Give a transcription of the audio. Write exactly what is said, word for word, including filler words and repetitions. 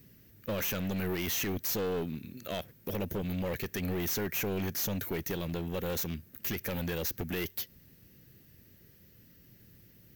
ja, kända med reshoots och ja, hålla på med marketing research och lite sånt skit gällande vad det är som klickar med deras publik.